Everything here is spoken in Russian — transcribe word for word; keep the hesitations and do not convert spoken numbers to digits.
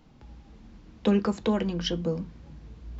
только вторник же был